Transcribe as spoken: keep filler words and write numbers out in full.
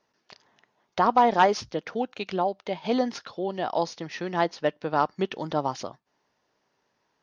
Dabei reißt der Totgeglaubte Helens Krone aus dem Schönheitswettbewerb mit unter Wasser.